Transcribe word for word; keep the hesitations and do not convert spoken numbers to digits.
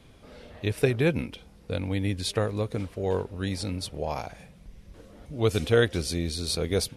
If they didn't, then we need to start looking for reasons why. With enteric diseases, I guess